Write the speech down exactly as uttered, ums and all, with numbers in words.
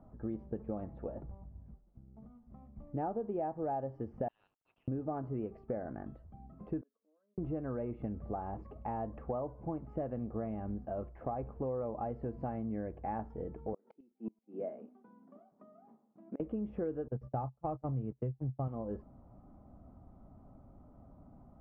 grease the joints with. Now that the apparatus is set, move on to the experiment. To the chlorine generation flask, add twelve point seven grams of trichloroisocyanuric acid, or T C C A. Making sure that the stopcock on the ignition funnel is